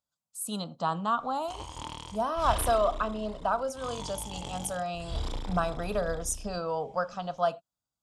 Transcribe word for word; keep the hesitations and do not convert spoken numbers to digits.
seen it done that way? Yeah, so, I mean, that was really just me answering my readers who were kind of like